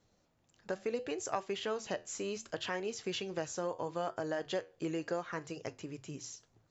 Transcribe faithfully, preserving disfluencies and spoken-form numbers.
The Philippines officials had seized A Chinese fishing vessel over alleged illegal hunting activities